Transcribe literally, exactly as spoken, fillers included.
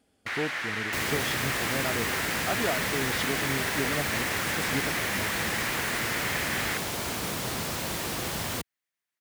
って言われる上司に褒められる、あるいは、えー、仕事に世の中に少し豊かになる。